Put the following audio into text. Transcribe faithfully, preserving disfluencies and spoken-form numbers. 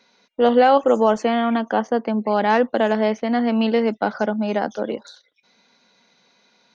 Los lagos proporcionan una casa temporal para las decenas de miles de pájaros migratorios.